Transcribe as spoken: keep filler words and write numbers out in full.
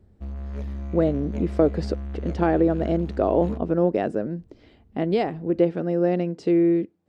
when you focus entirely on the end goal of an orgasm. And yeah, we're definitely learning to